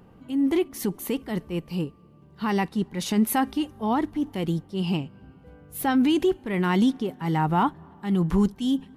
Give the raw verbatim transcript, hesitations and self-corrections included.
इंद्रिक सुख से करते थे। हालांकि प्रशंसा के और भी तरीके हैं। संवेदी प्रणाली के अलावा अनुभूति,